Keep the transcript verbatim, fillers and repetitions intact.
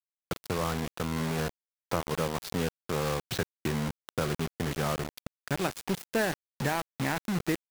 tam je ta voda vlastně předtím té lednici nežádoucí. Karle, zkuste dát nějaký tip